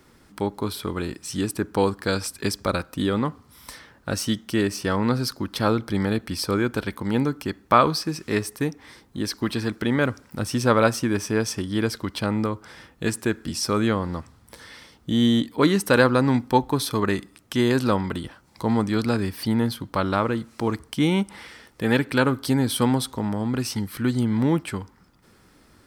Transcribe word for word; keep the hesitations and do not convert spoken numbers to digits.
un poco sobre si este podcast es para ti o no. Así que si aún no has escuchado el primer episodio, te recomiendo que pauses este y escuches el primero. Así sabrás si deseas seguir escuchando este episodio o no. Y hoy estaré hablando un poco sobre qué es la hombría, cómo Dios la define en su palabra y por qué tener claro quiénes somos como hombres influye mucho